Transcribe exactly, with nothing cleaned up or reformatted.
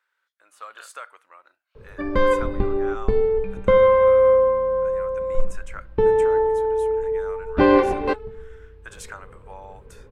And so I just stuck with running. And that's how we hung out. At the, uh, you know, at the meets, at track, the track meets, we just would hang out and race. And it just kind of evolved.